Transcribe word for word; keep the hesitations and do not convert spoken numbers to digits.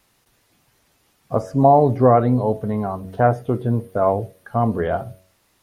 A small draughting opening on Casterton Fell, Cumbria.